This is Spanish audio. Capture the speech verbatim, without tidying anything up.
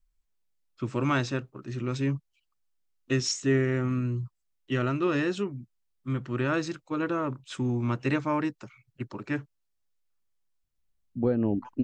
su forma de ser, por decirlo así. Este, mm, y hablando de eso, ¿me podría decir cuál era su materia favorita y por qué? Bueno,